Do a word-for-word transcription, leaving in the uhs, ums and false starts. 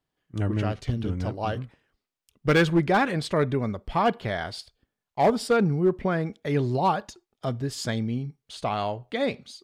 I which I tended to like. One. But as we got and started doing the podcast, all of a sudden we were playing a lot of this samey style games.